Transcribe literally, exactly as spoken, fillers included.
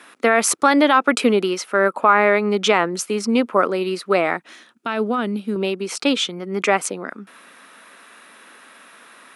There are splendid opportunities for acquiring the gems these Newport ladies wear by one who may be stationed in the dressing room.